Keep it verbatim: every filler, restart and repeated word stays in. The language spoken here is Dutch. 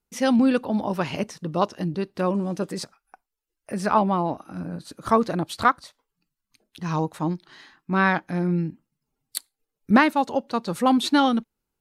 Het is heel moeilijk om over het debat en de toon, want dat is, het is allemaal uh, groot en abstract. Daar hou ik van. Maar um, mij valt op dat de vlam snel in de